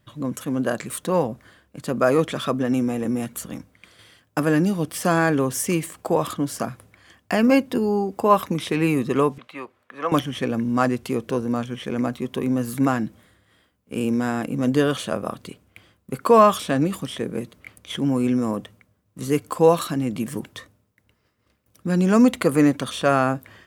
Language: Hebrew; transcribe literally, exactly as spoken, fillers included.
אנחנו גם צריכים לדעת לפתור את הבעיות שהחבלנים האלה מייצרים. אבל אני רוצה להוסיף כוח נוסף. האמת הוא כוח משלי, זה לא בדיוק, זה לא משהו שלמדתי אותו, זה משהו שלמדתי אותו עם הזמן, עם, ה, עם הדרך שעברתי. וכוח שאני חושבת שהוא מועיל מאוד, וזה כוח הנדיבות. ואני לא מתכוונת עכשיו